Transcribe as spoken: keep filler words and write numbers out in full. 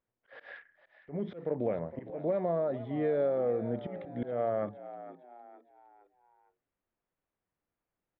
Тому це проблема. І проблема є не тільки для